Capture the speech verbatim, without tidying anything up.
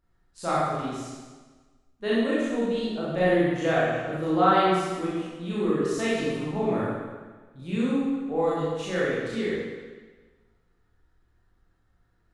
Socrates: Then which will be a better judge of the lines which you were reciting from Homer, you or the charioteer?